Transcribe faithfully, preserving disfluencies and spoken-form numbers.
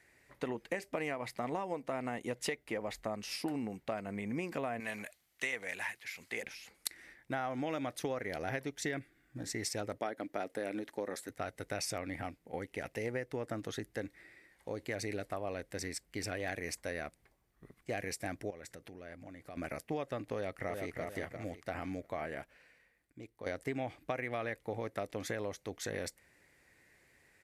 Ottelut Espanjaa vastaan lauantaina ja Tsekkiä vastaan sunnuntaina, niin minkälainen T V-lähetys on tiedossa? Nämä on molemmat suoria lähetyksiä, siis sieltä paikan päältä, ja nyt korostetaan, että tässä on ihan oikea T V-tuotanto sitten, oikea sillä tavalla, että siis kisajärjestäjä järjestäjän puolesta tulee monikameratuotanto ja grafiikat ja, ja muut tähän mukaan. Ja Mikko ja Timo Parivaljakko hoitaa tuon selostuksen ja